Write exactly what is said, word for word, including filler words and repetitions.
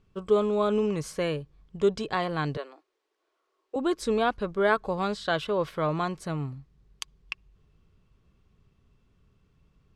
dodo no anum ne say Dodi Island no. Wobetumi apebre akọ hɔ nhyahwe wɔ Fraumantam.